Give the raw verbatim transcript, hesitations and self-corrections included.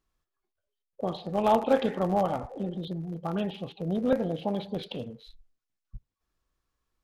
Qualsevol altra que promoga el desenvolupament sostenible de les zones pesqueres.